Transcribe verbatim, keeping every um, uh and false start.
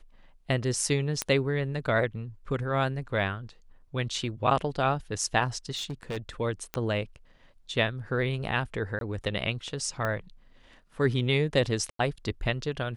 and as soon as they were in the garden, put her on the ground, when she waddled off as fast as she could towards the lake, Jem hurrying after her with an anxious heart, for he knew that his life depended on